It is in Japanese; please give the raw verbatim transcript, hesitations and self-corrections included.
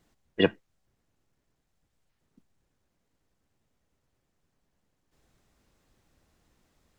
じゃ、